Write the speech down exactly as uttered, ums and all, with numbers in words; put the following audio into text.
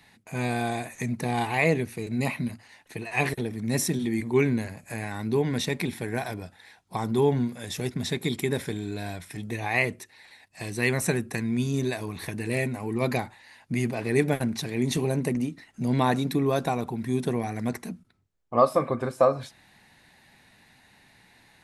آه، انت عارف ان احنا في الاغلب الناس اللي بيجولنا آه عندهم مشاكل في الرقبة، وعندهم آه، شوية مشاكل كده في ال- في الدراعات، آه زي مثلا التنميل او الخدلان او الوجع. بيبقى غالبا شغالين شغلانتك دي ان هم قاعدين طول الوقت على كمبيوتر وعلى مكتب. انا اصلا كنت لسه عايز